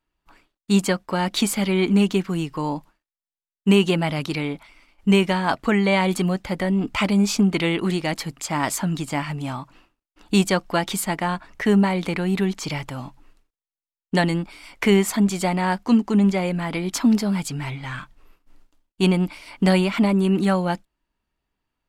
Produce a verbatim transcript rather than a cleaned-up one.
이적과 기사를 내게 보이고 내게 말하기를 내가 본래 알지 못하던 다른 신들을 우리가 조차 섬기자 하며 이적과 기사가 그 말대로 이룰지라도 너는 그 선지자나 꿈꾸는 자의 말을 청정하지 말라. 이는 너희 하나님 여호와